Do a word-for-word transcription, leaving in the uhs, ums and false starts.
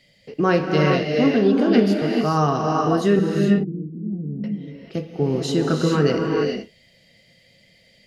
巻いて、ほんとにかげつとかごじゅう結構収穫まで